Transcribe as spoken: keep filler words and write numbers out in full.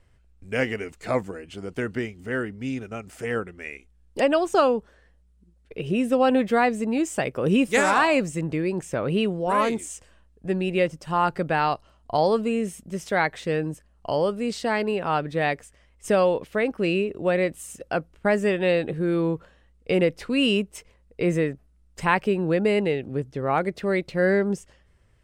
negative coverage and that they're being very mean and unfair to me. And also, he's the one who drives the news cycle. He thrives yeah. in doing so. He wants right. the media to talk about all of these distractions, all of these shiny objects. So, frankly, when it's a president who, in a tweet, is attacking women and with derogatory terms,